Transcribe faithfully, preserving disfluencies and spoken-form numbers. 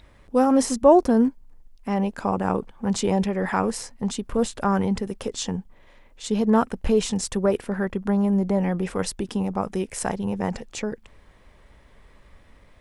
"Well, Missus Bolton," Annie called out when she entered her house, and she pushed on into the kitchen. She had not the patience to wait for her to bring in the dinner before speaking about the exciting event at church.